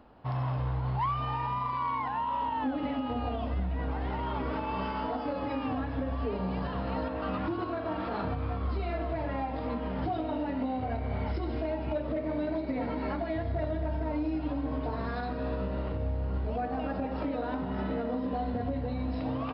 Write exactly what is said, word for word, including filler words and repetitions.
Amanhã você vai desfilar na Mocidade Independente.